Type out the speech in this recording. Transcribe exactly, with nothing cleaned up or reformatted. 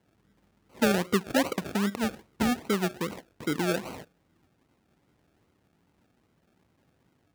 Here are pictures of some of these services. P D F.